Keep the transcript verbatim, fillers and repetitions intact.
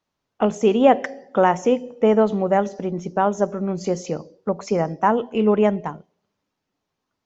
El siríac clàssic té dos models principals de pronunciació: l'occidental i l'oriental.